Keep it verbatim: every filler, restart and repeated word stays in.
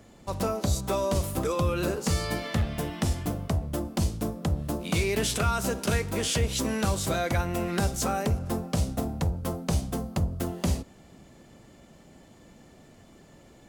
Ottersdorf, Dulles. Jede Straße trägt Geschichten aus vergangener Zeit.